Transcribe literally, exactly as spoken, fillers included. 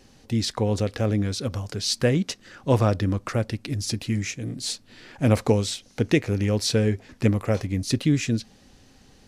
These calls are telling us about the state of our democratic institutions, and of course, particularly also democratic institutions